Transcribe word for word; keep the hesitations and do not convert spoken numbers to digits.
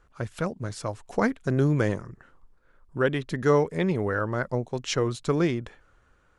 I felt myself quite a new man, ready to go anywhere my uncle chose to lead.